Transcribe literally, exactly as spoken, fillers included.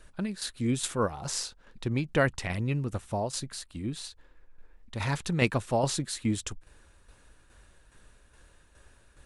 An excuse for us to meet D'Artagnan with a false excuse? To have to make a false excuse to...